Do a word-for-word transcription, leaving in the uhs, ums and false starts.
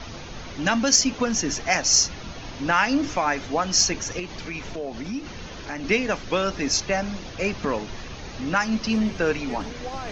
Number sequence is S nine five one six eight three four V and date of birth is ten April nineteen thirty-one.